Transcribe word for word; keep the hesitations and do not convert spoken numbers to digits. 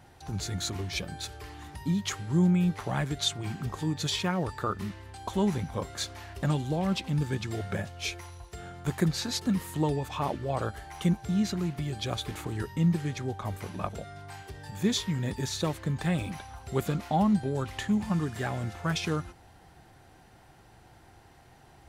distancing solutions. Each roomy private suite includes a shower curtain, clothing hooks, and a large individual bench. The consistent flow of hot water can easily be adjusted for your individual comfort level. This unit is self-contained with an onboard two hundred gallon pressure